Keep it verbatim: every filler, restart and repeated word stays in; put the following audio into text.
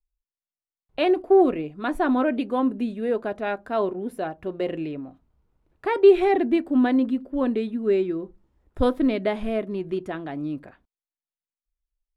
En kure ma samoro digomb dhi yueyo kata kao rusa to ber limo? Ka diher dhi kuma nigi kuonde yueyo, thothne daher ni dhi Tanganyika.